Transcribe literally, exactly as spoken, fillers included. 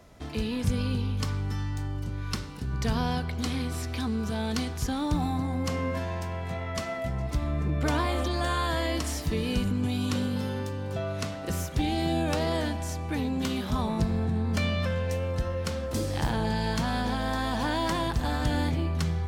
Easy, darkness comes on its own. Bright lights feed me, the spirits bring me home. I,